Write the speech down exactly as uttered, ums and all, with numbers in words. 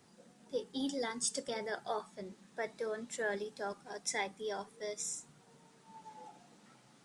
They eat lunch together often, but don't really talk outside the office.